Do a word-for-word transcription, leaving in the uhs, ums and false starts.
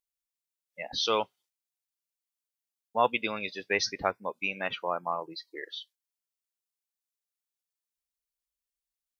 yeah, so what I'll be doing is just basically talking about beam mesh while I model these gears.